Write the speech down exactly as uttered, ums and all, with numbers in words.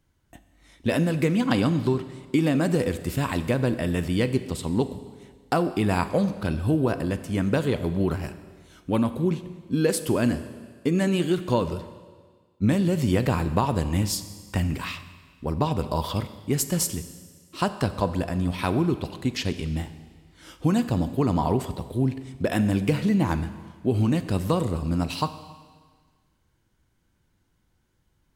لأن الجميع ينظر إلى مدى ارتفاع الجبل الذي يجب تسلقه أو إلى عمق الهوة التي ينبغي عبورها، ونقول لست أنا، إنني غير قادر. ما الذي يجعل بعض الناس تنجح والبعض الآخر يستسلم حتى قبل أن يحاولوا تحقيق شيء ما؟ هناك مقولة معروفة تقول بأن الجهل نعمة وهناك ذرة من الحق